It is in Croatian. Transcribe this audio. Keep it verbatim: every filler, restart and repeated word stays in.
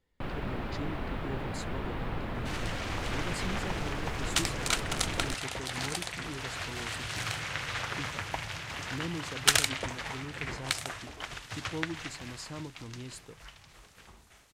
Učiniti ovo slobodno danu, nego se izravljati susretati koji će te odmoriti i raspoložiti. Ipak, nemoj zaboraviti na trenutak zastati i povući se na samotno mjesto